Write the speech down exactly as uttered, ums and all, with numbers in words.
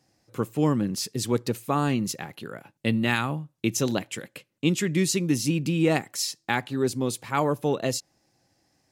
Performance is what defines Acura, and now it's electric. Introducing the Z D X, Acura's most powerful S U V.